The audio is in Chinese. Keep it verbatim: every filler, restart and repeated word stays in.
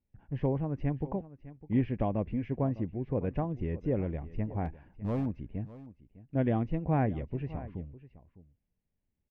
手上的钱不够，于是找到平时关系不错的张姐借了两千块，挪用几天。那两千块也不是小数目。